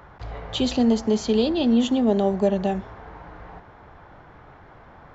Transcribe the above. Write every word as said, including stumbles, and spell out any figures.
численность населения нижнего новгорода